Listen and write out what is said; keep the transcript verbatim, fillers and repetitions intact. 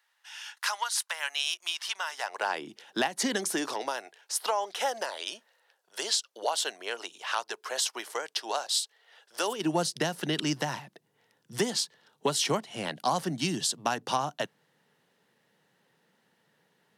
คำว่า spare นี้มีที่มาอย่างไรและชื่อหนังสือของมัน strong แค่ไหน This wasn't merely how the press referred to us, though it was definitely that. This was shorthand often used by Pa at